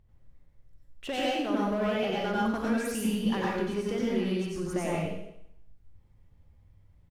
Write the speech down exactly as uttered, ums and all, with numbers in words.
Track নম্বৰে এলবামখনৰ CD আৰু digital release বুজায়।